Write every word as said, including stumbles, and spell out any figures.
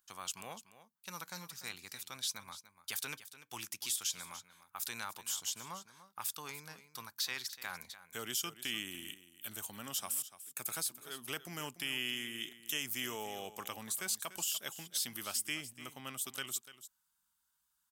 σεβασμό και να τα κάνει ό,τι θέλει. Γιατί αυτό είναι σινεμά. Και αυτό είναι, αυτό είναι πολιτική στο σινεμά. Αυτό είναι άποψη στο σινεμά. Αυτό είναι το να ξέρεις τι κάνεις. Θεωρείς ότι ενδεχομένως. Καταρχάς, βλέπουμε ότι και οι δύο πρωταγωνιστές κάπως έχουν συμβιβαστεί ενδεχομένως στο τέλος.